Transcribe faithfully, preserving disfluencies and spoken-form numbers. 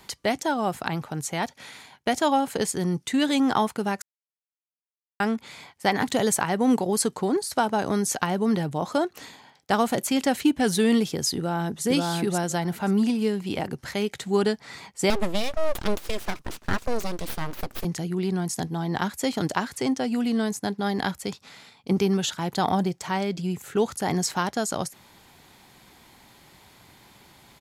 Betteroff ein Konzert. Betteroff ist in Thüringen aufgewachsen. Sein aktuelles Album Große Kunst war bei uns Album der Woche. Darauf erzählt er viel Persönliches über sich, über, über seine Familie, wie er geprägt wurde. Sehr bewegend und vielfach bestrafen sind die Songs zehnten Juli neunzehnhundertneunundachtzig und achtzehnten Juli neunzehnhundertneunundachtzig. In denen beschreibt er en Detail die Flucht seines Vaters aus